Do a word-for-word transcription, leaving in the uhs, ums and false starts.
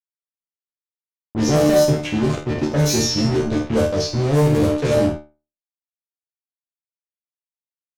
Les infrastructures étaient accessibles depuis la face nord de la Pérou.